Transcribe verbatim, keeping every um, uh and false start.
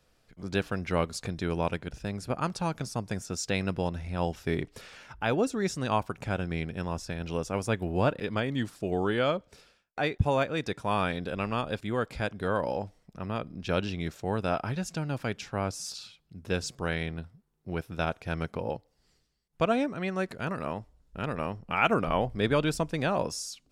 different drugs can do a lot of good things, but I'm talking something sustainable and healthy. I was recently offered ketamine in Los Angeles. I was like, what? Am I in Euphoria? I politely declined, and I'm not, if you are a ket girl, I'm not judging you for that. I just don't know if I trust this brain with that chemical. But I am, I mean, like, I don't know. I don't know. I don't know. Maybe I'll do something else.